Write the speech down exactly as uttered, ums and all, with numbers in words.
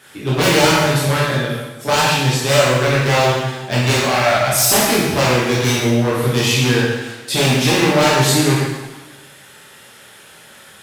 the way the offense went and the flashiness there, we're going to go and give our, a second player of the game award for this year to Junior wide receiver